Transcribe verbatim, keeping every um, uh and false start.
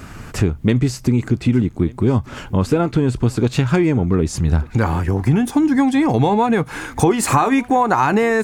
멤피스 등이 그 뒤를 잇고 있고요. 어, 샌안토니오 스퍼스가 최하위에 머물러 있습니다. 야, 여기는 선두 경쟁이 어마어마하네요. 거의 사 위권 안에